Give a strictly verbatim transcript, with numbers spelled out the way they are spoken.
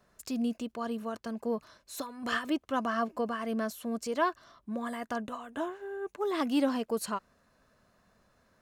G S T नीति परिवर्तनको सम्भावित प्रभावको बारेमा सोचेर मलाई त डर डर पो लागिरहेको छ।